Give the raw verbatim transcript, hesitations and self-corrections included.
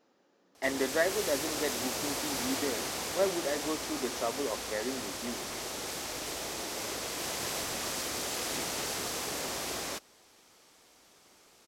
and the driver doesn't get distinctive either, why would I go through the trouble of sharing with you?